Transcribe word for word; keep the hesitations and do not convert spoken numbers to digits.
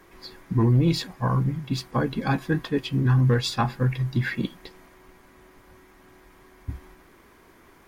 Muni's army, despite the advantage in numbers, suffered a defeat.